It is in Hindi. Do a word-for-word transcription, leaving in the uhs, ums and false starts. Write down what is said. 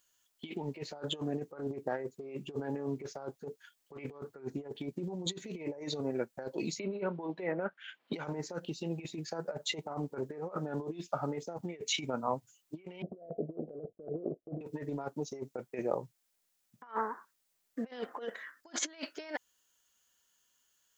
कि उनके साथ जो मैंने पल बिताए थे, जो मैंने उनके साथ थोड़ी बहुत गलतियाँ की थी, वो मुझे फिर रियलाइज़ होने लगता है। तो इसीलिए हम बोलते हैं ना कि हमेशा किसी न किसी के साथ अच्छे काम करते रहो और मेमोरीज़ हमेशा अपनी अच्छी बनाओ। ये नहीं कि आप जो गलत कर रहे हो उसको भी अपने दिमाग में सेव करते जाओ। हाँ, बिल्कुल। कुछ लेकिन